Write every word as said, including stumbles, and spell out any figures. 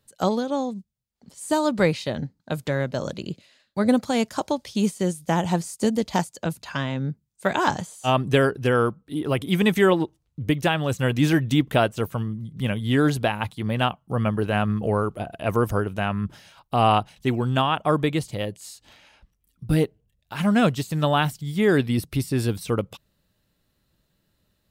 a little celebration of durability. We're going to play a couple pieces that have stood the test of time for us. Um, they're they're like, even if you're a big time listener, these are deep cuts. They're from, you know, years back. You may not remember them or ever have heard of them. Uh, they were not our biggest hits, but I don't know, just in the last year, these pieces have sort of